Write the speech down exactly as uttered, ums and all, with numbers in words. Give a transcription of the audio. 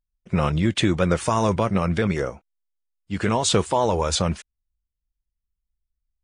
on YouTube and the follow button on Vimeo. You can also follow us on